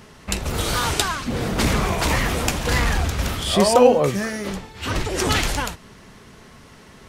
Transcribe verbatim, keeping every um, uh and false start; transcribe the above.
She's so okay.